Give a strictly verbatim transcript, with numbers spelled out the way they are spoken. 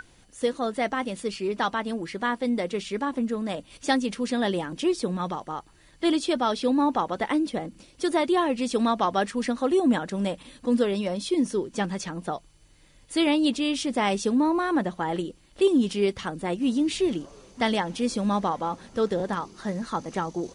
随后在八点四十到八点五十八分的这十八分钟内，相继出生了两只熊猫宝宝。为了确保熊猫宝宝的安全，就在第二只熊猫宝宝出生后六秒钟内，工作人员迅速将它抢走。虽然一只是在熊猫妈妈的怀里，另一只躺在育婴室里，但两只熊猫宝宝都得到很好的照顾。